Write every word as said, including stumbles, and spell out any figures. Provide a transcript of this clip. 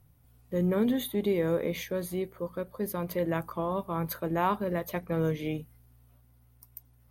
Le nom du studio est choisi pour représenter l'accord entre l'art et la technologie.